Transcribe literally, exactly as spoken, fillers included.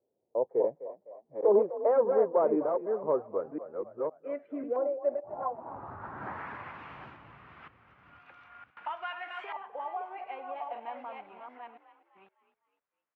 Okay. So he's everybody's husband. If he wants to be now.